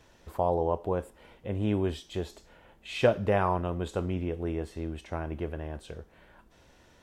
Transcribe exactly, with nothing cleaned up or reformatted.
follow up with, and he was just shut down almost immediately as he was trying to give an answer.